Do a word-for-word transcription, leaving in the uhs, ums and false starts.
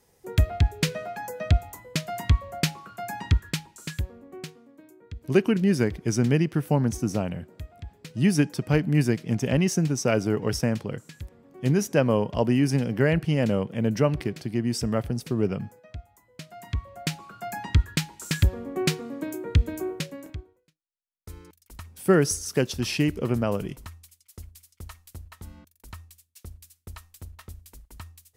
Liquid Music is a MIDI performance designer. Use it to pipe music into any synthesizer or sampler. In this demo, I'll be using a grand piano and a drum kit to give you some reference for rhythm. First, sketch the shape of a melody.